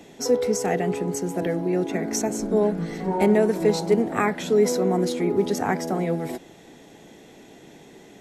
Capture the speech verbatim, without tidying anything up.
Also two side entrances that are wheelchair accessible, and no, the fish didn't actually swim on the street, we just accidentally overfilled.